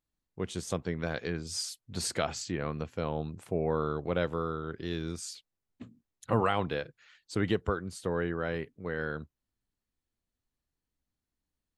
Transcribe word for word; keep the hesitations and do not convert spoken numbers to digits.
which is something that is discussed, you know, in the film for whatever is around it. So we get Burton's story, right, where